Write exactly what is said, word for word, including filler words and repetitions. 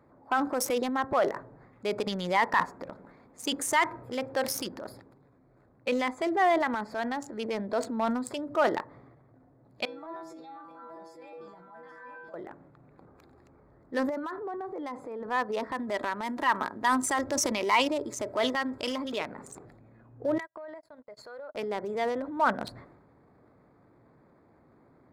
Juan José Yamapola, de Trinidad Castro. Zigzag lectorcitos. En la selva del Amazonas viven dos monos sin cola. El mono se llama Juan José y la mona Amapola. Los demás monos de la selva viajan de rama en rama, dan saltos en el aire y se cuelgan en las lianas. Una cola es un tesoro en la vida de los monos.